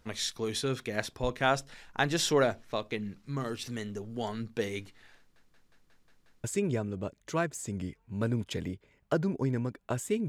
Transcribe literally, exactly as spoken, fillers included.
an exclusive guest podcast and just sort of fucking merge them into one big. Asing yamlaba tribe singi manung chali adum oinamak asing